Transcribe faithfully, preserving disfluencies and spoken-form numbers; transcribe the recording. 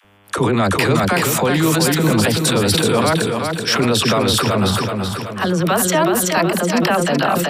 Corinna Kirchberg, Volljuristin im Rechtsservice der ÖRAG. Schön, dass du da bist, Corinna. Hallo Sebastian, danke, dass ich da sein darf.